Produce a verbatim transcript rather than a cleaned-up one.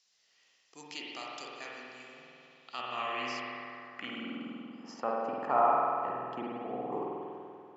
Bukit Batok Avenue, Amaris B, Satika and Ghim Moh Road.